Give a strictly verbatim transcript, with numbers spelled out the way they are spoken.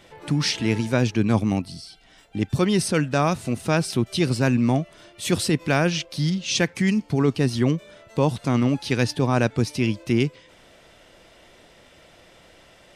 touche les rivages de Normandie. Les premiers soldats font face aux tirs allemands sur ces plages qui, chacune pour l'occasion, portent un nom qui restera à la postérité,